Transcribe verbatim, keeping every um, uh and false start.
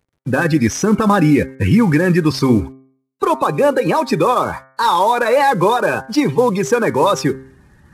Cidade de Santa Maria, Rio Grande do Sul. Propaganda em outdoor. A hora é agora. Divulgue seu negócio.